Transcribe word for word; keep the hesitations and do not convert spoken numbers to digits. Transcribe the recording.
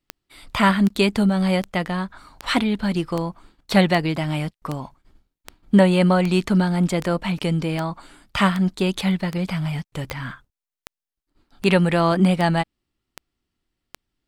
다 함께 도망하였다가 활을 버리고 결박을 당하였고 너희의 멀리 도망한 자도 발견되어 다 함께 결박을 당하였도다. 이러므로 내가 말